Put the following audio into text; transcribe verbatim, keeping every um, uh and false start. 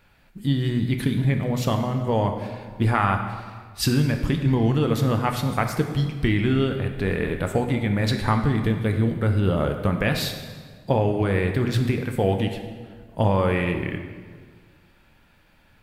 i, i krigen hen over sommeren, hvor vi har siden april måned eller sådan noget haft sådan et ret stabilt billede, at øh, der foregik en masse kampe i den region, der hedder Donbass, og øh, det var ligesom der, det foregik. Og øh,